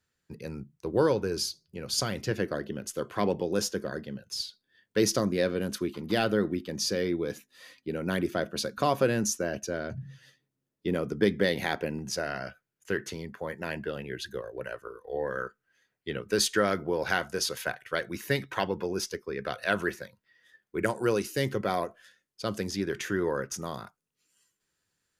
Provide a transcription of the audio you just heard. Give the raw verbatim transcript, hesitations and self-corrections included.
in the world is, you know, scientific arguments. They're probabilistic arguments. Based on the evidence we can gather, we can say with, you know, ninety-five percent confidence that, uh, you know, the Big Bang happened uh, thirteen point nine billion years ago or whatever, or, you know, this drug will have this effect, right? We think probabilistically about everything. We don't really think about something's either true or it's not.